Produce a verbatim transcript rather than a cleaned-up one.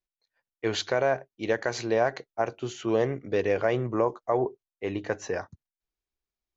Euskara irakasleak hartu zuen bere gain blog hau elikatzea.